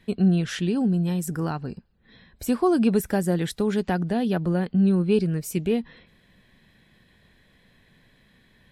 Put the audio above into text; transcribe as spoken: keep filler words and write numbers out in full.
не шли у меня из головы. Психологи бы сказали, что уже тогда я была не уверена в себе